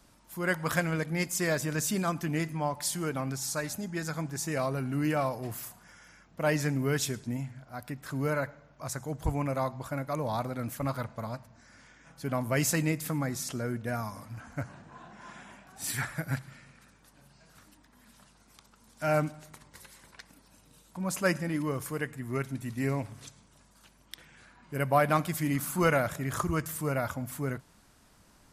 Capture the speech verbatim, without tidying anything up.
Voor ek begin wil ek net sê, as julle sien Antoinette maak so, dan is sy is nie besig om te sê halleluja of praise and worship nie. Ek het gehoor, ek, as ek opgewonde raak, begin ek al hoe harder en vinniger praat. So dan wys sy net vir my, slow down. so, um, kom ons sluit net die oë, voor ek die woord met u deel. Here, baie dankie vir hierdie voorreg, hierdie groot voorreg om voor ek